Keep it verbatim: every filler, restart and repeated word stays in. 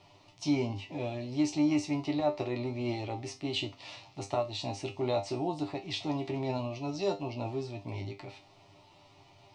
тень. Если есть вентилятор или веер, обеспечить достаточную циркуляцию воздуха. И что непременно нужно сделать, нужно вызвать медиков.